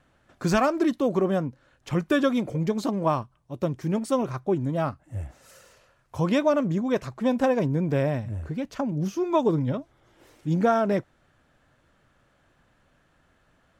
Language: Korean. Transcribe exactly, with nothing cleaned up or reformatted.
그 사람들이 또 그러면 절대적인 공정성과 어떤 균형성을 갖고 있느냐. 예. 거기에 관한 미국의 다큐멘터리가 있는데 예. 그게 참 우스운 거거든요. 인간의